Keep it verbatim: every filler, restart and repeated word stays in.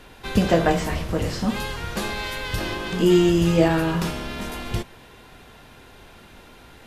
Pinta el paisaje por eso. Y... Uh,